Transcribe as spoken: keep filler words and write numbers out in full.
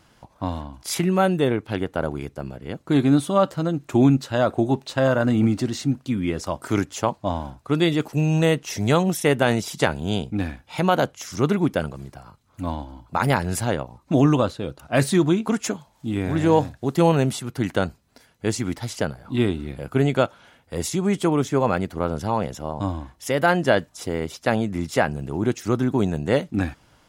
어. 칠만 대를 팔겠다라고 얘기했단 말이에요. 그 얘기는 소나타는 좋은 차야, 고급 차야라는 이미지를 심기 위해서. 그렇죠. 어. 그런데 이제 국내 중형 세단 시장이 네. 해마다 줄어들고 있다는 겁니다. 어. 많이 안 사요. 뭐 어디로 갔어요? 다 에스유브이? 그렇죠. 예. 우리 저 오태원 엠씨부터 일단 에스유브이 타시잖아요. 예, 예. 그러니까 에스유브이 쪽으로 수요가 많이 돌아선 상황에서 어. 세단 자체 시장이 늘지 않는데 오히려 줄어들고 있는데 네.